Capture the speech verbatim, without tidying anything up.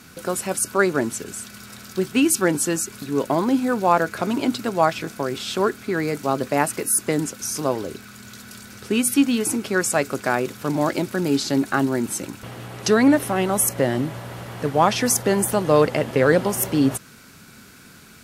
Vehicles have spray rinses. With these rinses, you will only hear water coming into the washer for a short period while the basket spins slowly. Please see the Use and Care Cycle Guide for more information on rinsing. During the final spin, the washer spins the load at variable speeds